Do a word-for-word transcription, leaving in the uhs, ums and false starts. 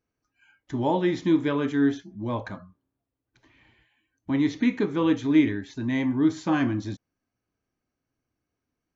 To all these new villagers, welcome. When you speak of village leaders, the name Ruth Simons is